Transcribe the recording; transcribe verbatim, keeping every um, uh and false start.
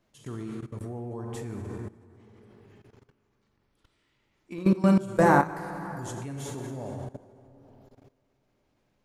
History of World War Two. England's back was against the wall.